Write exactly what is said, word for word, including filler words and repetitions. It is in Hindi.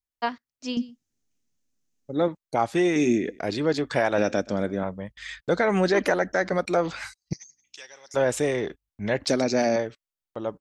जी। मतलब काफी अजीब अजीब ख्याल आ जाता है तुम्हारे दिमाग में। तो खैर मुझे क्या लगता है कि मतलब कि अगर मतलब ऐसे नेट चला जाए, मतलब